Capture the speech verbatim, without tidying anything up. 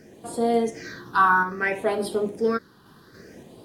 Um, my friends from Florida.